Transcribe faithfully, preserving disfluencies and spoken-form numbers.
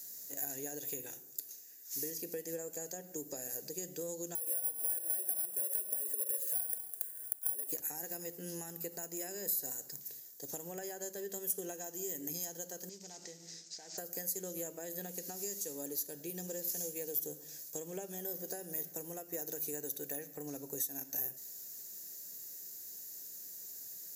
याद रखिएगा। बेस की प्रतिक्रिया क्या होता है, टू पाई आर। देखिए दो गुना हो गया। अब पाई पाई का मान क्या होता है, बाईस बटे सात। और देखिए आर का मान कितना दिया गया, सात। तो फार्मूला याद है तभी तो हम इसको लगा दिए, नहीं याद रहता तो नहीं बनाते। साथ साथ कैंसिल हो गया, बाईस गुना कितना हो गया, चौवालीस का डी नंबर ऑप्शन हो गया दोस्तों। फार्मूला मैंने पता है, फार्मूला पे याद रखिएगा दोस्तों, डायरेक्ट फार्मूला पे क्वेश्चन आता है।